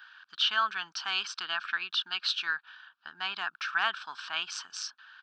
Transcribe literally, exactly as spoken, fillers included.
The children tasted after each mixture, but made up dreadful faces.